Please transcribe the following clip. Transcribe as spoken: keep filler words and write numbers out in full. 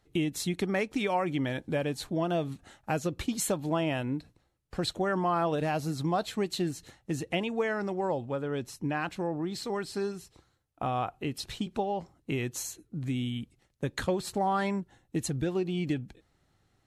It's you can make the argument that it's one of, as a piece of land per square mile, it has as much riches as anywhere in the world, whether it's natural resources, uh, its people, it's the the coastline, its ability to